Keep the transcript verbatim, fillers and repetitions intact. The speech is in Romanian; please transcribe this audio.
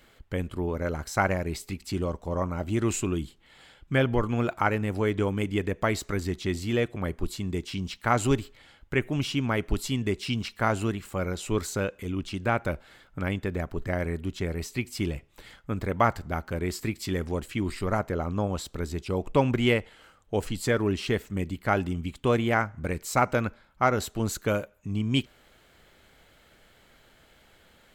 Pentru relaxarea restricțiilor coronavirusului, Melbourne-ul are nevoie de o medie de paisprezece zile cu mai puțin de cinci cazuri, precum și mai puțin de cinci cazuri fără sursă elucidată, înainte de a putea reduce restricțiile. Întrebat dacă restricțiile vor fi ușurate la nouăsprezece octombrie, ofițerul șef medical din Victoria, Brett Sutton, a răspuns că nimic.